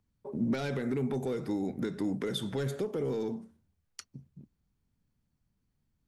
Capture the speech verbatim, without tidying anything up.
Va a depender un poco de tu, de tu presupuesto, pero